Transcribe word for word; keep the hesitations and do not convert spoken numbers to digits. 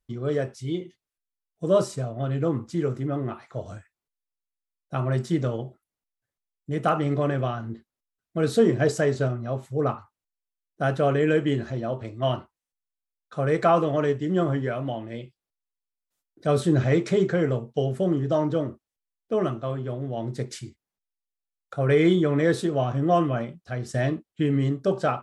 嘅日子，好多時候我哋都唔知道點樣捱過去。但我哋知道，你答應過你話，我哋雖然喺世上有苦難，但係在你裏邊係有平安。求你教導我哋點樣去仰望你，就算喺崎嶇路、暴風雨當中，都能夠勇往直前。求你用你嘅說話去安慰、提醒、勸勉、督責